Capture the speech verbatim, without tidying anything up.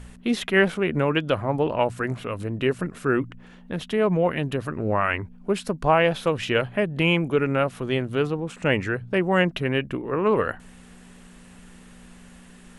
He scarcely noted the humble offerings of indifferent fruit, and still more indifferent wine, which the pious Sophia had deemed good enough for the invisible stranger they were intended to allure.